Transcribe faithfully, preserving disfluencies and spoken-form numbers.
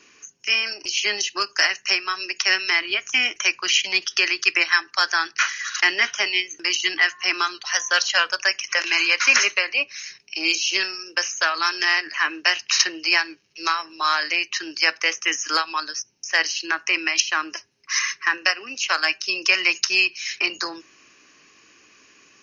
جن جبوك اف پیمان بکه مریتی تکوشینه که گلیگی به هم پادان نه تنی بجن اف پیمان دو هزار چهارده تا که مریتی لیبلی جن بسالان هم بر تندیان ناو مالی تندیاب دست زلامالو سرجناتی مشاند هم بر اون چالاکین گلیگی اندوم